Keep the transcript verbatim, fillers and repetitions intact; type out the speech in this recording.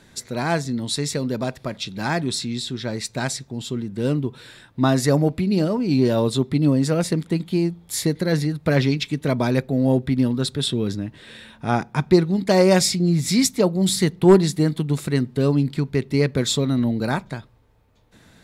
trazem, não sei se é um debate partidário, se isso já está se consolidando, mas é uma opinião e as opiniões elas sempre têm que ser trazidas para a gente que trabalha com a opinião das pessoas, né? A, a pergunta é assim, existem alguns setores dentro do Frentão em que o P T é persona non grata?